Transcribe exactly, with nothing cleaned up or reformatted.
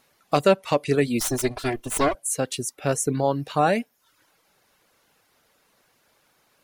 Other popular uses include desserts such as persimmon pie.